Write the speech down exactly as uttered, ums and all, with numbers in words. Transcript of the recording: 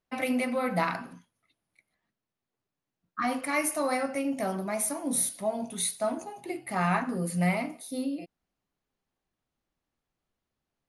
aprender bordado. Aí cá estou eu tentando, mas são uns pontos tão complicados, né, que